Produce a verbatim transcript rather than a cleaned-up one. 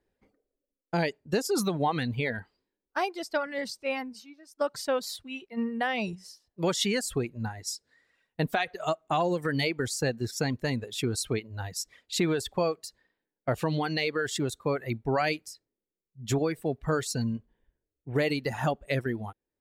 All right, this is the woman here. I just don't understand. She just looks so sweet and nice. Well, she is sweet and nice. In fact, uh, all of her neighbors said the same thing, that she was sweet and nice. She was, quote, or from one neighbor, she was, quote, a bright, joyful person ready to help everyone.